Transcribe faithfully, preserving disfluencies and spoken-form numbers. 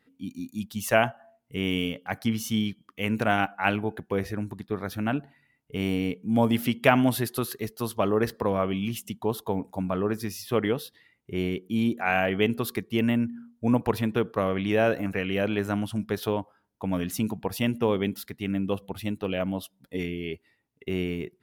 y, y, y quizá eh, aquí sí entra algo que puede ser un poquito irracional. Eh, modificamos estos, estos valores probabilísticos con, con valores decisorios eh, y a eventos que tienen uno por ciento de probabilidad, en realidad les damos un peso como del cinco por ciento, eventos que tienen dos por ciento le damos eh, eh,